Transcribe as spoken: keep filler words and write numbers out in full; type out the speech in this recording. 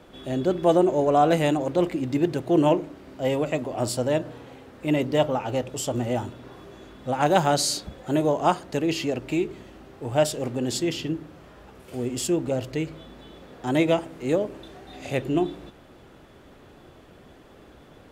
dad badan oo walaalaheena oo dalka dibadda ku nool ay waxay go'aansadeen inay deeq lacageed u sameeyaan lacagahaas anigoo ah treasurerkii oo has organization way isoo gaartay aniga iyo xibno